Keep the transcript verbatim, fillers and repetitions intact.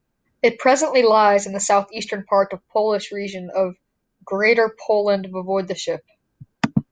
It presently lies in the southeastern part of Polish region of Greater Poland Voivodeship.